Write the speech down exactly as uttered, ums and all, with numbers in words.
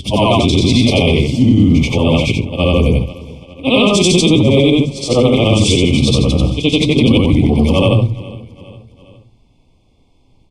Obviously, he had a huge collection of it. And I was just sitting there, starting a conversation sometimes, just getting to know people in the club.